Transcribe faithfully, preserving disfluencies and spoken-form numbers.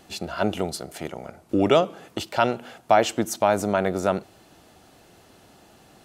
Handlungsempfehlungen. Oder ich kann beispielsweise meine gesamten